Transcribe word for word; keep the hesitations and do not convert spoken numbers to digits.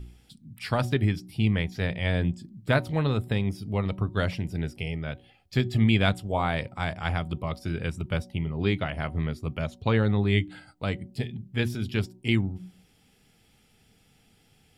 trusted his teammates, and that's one of the things, one of the progressions in his game that, to, to me, that's why I, I have the Bucks as, as the best team in the league. I have him as the best player in the league. Like, t- this is just a